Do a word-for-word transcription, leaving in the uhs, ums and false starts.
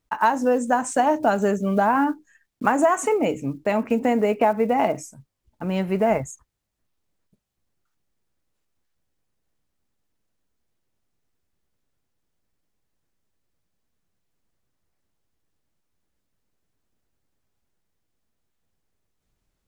às vezes dá certo, às vezes não dá, mas é assim mesmo. Tenho que entender que a vida é essa. A minha vida é essa.